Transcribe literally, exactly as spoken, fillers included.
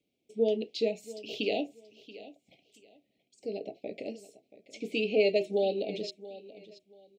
one just here. Here. Just gonna let that focus. So you can see here, there's one. I'm just one. I'm just one.